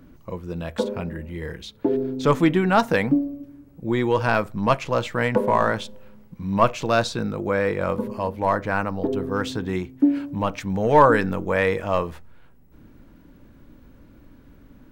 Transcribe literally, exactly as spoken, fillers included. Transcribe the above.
over the next hundred years. So if we do nothing, we will have much less rainforest, much less in the way of, of large animal diversity, much more in the way of